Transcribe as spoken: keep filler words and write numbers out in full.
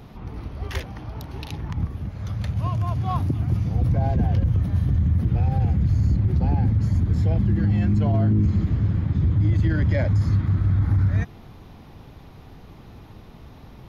Not bad at it. Relax, relax. The softer your hands are, the easier it gets.